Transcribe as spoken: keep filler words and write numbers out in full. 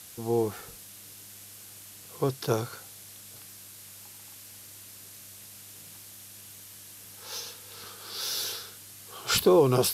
Любовь. Вот так. Что у нас